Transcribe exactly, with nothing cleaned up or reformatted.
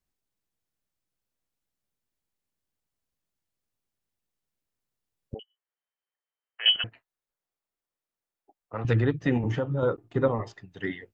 أنا تجربتي مشابهة كده مع اسكندرية.